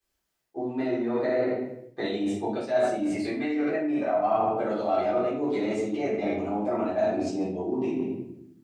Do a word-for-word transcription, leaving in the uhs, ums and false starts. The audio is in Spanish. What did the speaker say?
Un mediocre feliz, porque o sea, si, si soy mediocre en mi trabajo, pero todavía lo tengo, quiere decir que de alguna u otra manera estoy siendo útil.